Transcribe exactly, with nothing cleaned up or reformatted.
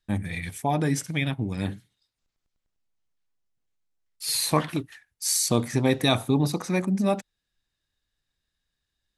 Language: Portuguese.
É, velho, é foda isso também na rua, né? Só que, só que você vai ter a fama, só que você vai continuar.